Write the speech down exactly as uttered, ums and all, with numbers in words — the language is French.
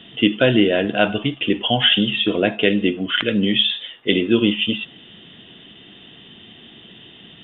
La cavité palléale abrite les branchies sur laquelle débouchent l'anus et les orifices.